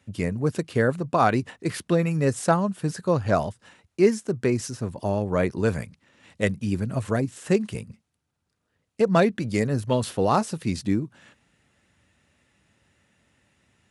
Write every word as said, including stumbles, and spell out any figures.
Begin with the care of the body, explaining that sound physical health is the basis of all right living, and even of right thinking. It might begin, as most philosophies do,